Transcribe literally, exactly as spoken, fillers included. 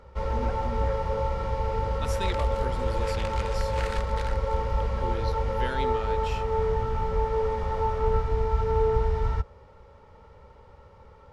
Let's think about the person who's listening to this, who is very much